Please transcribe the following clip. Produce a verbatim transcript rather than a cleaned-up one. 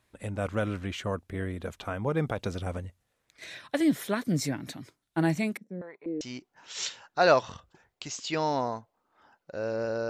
in that relatively short period of time. What impact does it have on you? I think it flattens you, Anton. And I think there is... Alors, question... Euh...